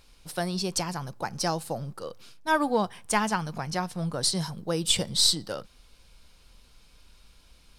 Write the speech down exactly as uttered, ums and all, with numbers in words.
分一些家长的管教风格。那如果家长的管教风格是很威权式的，